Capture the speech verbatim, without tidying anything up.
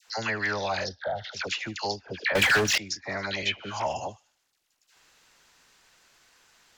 only realized after the pupils had entered the examination hall.